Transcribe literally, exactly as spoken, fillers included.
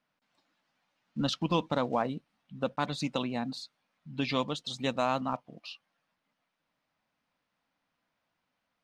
Nascuda al Paraguai, de pares italians, de jove es traslladà a Nàpols.